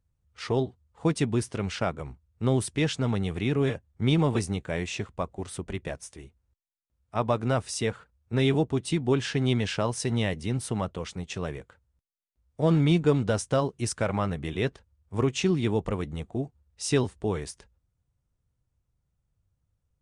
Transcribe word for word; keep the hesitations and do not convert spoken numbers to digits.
Шел, хоть и быстрым шагом, но успешно маневрируя мимо возникающих по курсу препятствий. Обогнав всех, на его пути больше не мешался ни один суматошный человек. Он мигом достал из кармана билет, вручил его проводнику, сел в поезд.